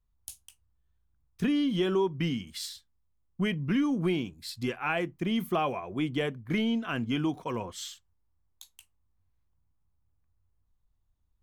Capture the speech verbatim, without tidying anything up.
Three yellow bees with blue wings dey hide three flower wey get green and yellow colors.